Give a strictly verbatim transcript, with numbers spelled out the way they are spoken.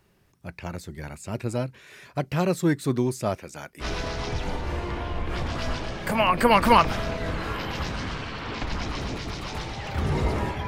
अठारह सौ ग्यारह सात हजार, अठारह सौ एक सौ दो सात हजार एक। Come on, come on, come on.